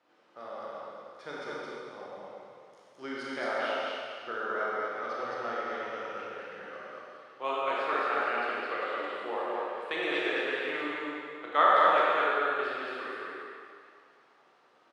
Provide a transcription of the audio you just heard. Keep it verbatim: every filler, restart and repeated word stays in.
uh, tend to um, lose cash very rapidly. I was wondering how you handle that when you're thinking about it. Well, I sort of answered this question before. The thing is that if you, a garbage collector isn't for free.